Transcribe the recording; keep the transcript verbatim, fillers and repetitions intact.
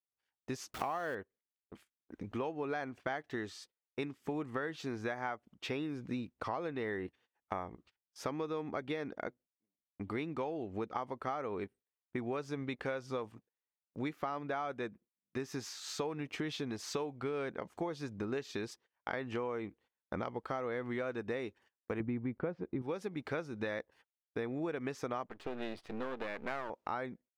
These are global Latin factors in food versions that have changed the culinary. Um, some of them, again, uh, green gold with avocado. If it wasn't because of, we found out that this is so nutritious, it's so good. Of course, it's delicious. I enjoy an avocado every other day. But it be because it wasn't because of that, then we would have missed an opportunity to know that. Now I